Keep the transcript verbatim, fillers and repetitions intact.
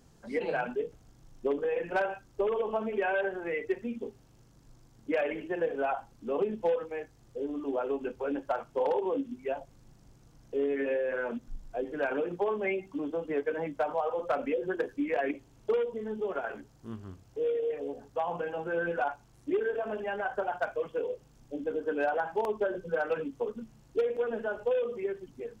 bien sí. grande, donde entran todos los familiares de este piso. Y ahí se les da los informes en un lugar donde pueden estar todo el día. Eh, ahí se les dan los informes, incluso si es que necesitamos algo, también se les pide ahí. Todos tienen su horario. Uh-huh. eh, más o menos desde las diez de la mañana hasta las catorce horas. Entonces se le dan las cosas y se le dan los informes. Y ahí pueden estar todo el día si quieren.